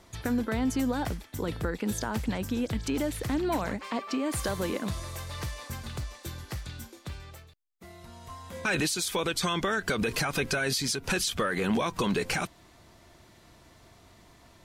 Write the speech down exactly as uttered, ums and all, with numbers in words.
From the brands you love, like Birkenstock, Nike, Adidas, and more at D S W. Hi, this is Father Tom Burke of the Catholic Diocese of Pittsburgh, and welcome to Catholic